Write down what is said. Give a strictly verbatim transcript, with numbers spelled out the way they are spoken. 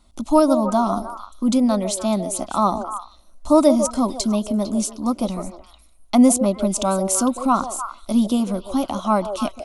The poor little dog, who didn't understand this at all, pulled at his coat to make him at least look at her, and this made Prince Darling so cross that he gave her quite a hard kick.